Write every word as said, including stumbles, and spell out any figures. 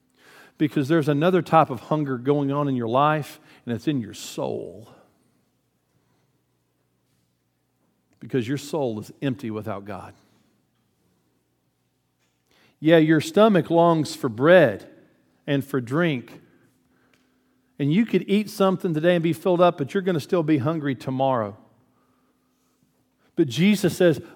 Because there's another type of hunger going on in your life, and it's in your soul. Because your soul is empty without God. Yeah, your stomach longs for bread and for drink. And you could eat something today and be filled up, but you're going to still be hungry tomorrow. But Jesus says,